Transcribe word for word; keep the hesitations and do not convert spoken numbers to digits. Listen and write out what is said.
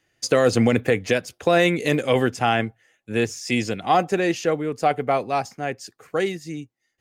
Stars and Winnipeg Jets playing in overtime this season. On today's show, we will talk about last night's crazy